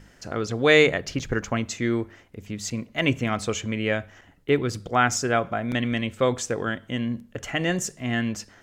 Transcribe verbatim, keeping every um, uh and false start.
I was away at Teach Better twenty-two. If you've seen anything on social media, it was blasted out by many, many folks that were in attendance, and